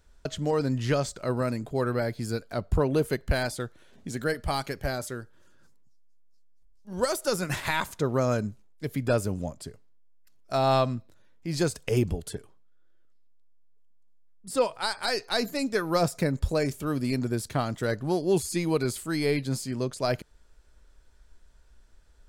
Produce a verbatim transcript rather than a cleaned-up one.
much more than just a running quarterback. He's a, a prolific passer. He's a great pocket passer. Russ doesn't have to run if he doesn't want to. Um, he's just able to. So I, I, I think that Russ can play through the end of this contract. We'll we'll see what his free agency looks like.